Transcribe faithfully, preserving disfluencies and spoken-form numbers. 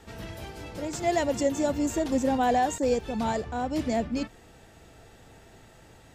regional emergency officer Gujranwala Syed कमाल आबिद ने अपनी